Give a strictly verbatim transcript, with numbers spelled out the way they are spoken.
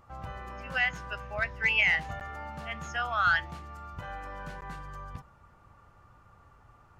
two S before three S, and so on.